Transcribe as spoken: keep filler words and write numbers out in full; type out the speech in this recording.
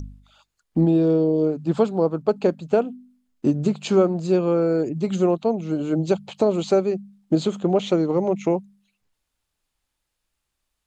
Mais euh, des fois, je me rappelle pas de Capital. Et dès que tu vas me dire, euh, et dès que je vais l'entendre, je, vais je vais me dire, putain, je savais. Mais sauf que moi, je savais vraiment, tu vois.